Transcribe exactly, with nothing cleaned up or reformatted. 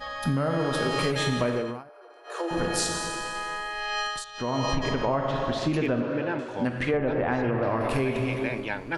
The murder was occasioned by the arrival of culprits. A strong picket of archers preceded them and appeared at the angle of the arcade.